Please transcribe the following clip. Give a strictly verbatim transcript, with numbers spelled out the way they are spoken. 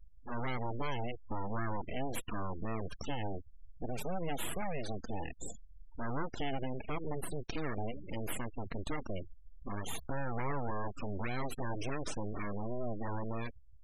However, that, or while it is called Wave two, it is one of a series of tracks, are located in Edmonton County in central Kentucky, on a spur railroad from Brownsville Junction on the Louisville